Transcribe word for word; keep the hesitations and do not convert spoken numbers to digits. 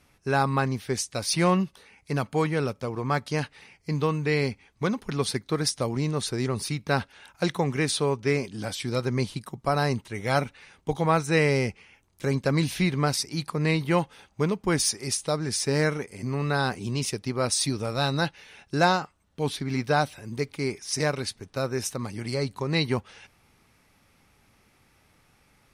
la manifestación en apoyo a la tauromaquia, en donde, bueno, pues los sectores taurinos se dieron cita al Congreso de la Ciudad de México para entregar poco más de treinta mil firmas y con ello, bueno, pues establecer en una iniciativa ciudadana la posibilidad de que sea respetada esta mayoría y con ello